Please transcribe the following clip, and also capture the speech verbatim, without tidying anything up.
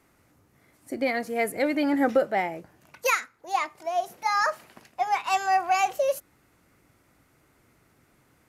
Sit down. She has everything in her book bag. Yeah, we have play stuff, and we're, and we're ready to